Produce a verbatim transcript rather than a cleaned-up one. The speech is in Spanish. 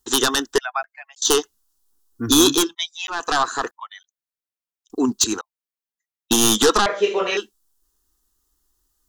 específicamente la marca M G, uh-huh. y él me lleva a trabajar con él, un chino. Y yo trabajé con él